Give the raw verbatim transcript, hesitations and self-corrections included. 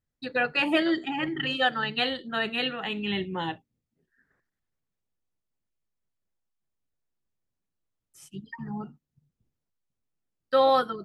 Yo creo que es el, es en río, no en el, no en el, en el mar. Sí, amor. Todo,